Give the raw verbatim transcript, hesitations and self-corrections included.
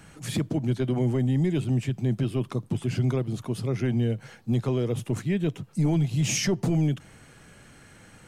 Все помнят, я думаю, в «Войне и мире» замечательный эпизод, как после Шенграбинского сражения Николай Ростов едет, и он еще помнит,